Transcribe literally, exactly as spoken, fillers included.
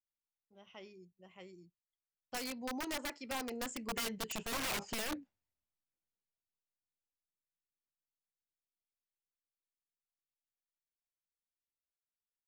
ده حقيقي، ده حقيقي. طيب ومنى زكي بقى من الناس الجداد، بتشوف لها افلام؟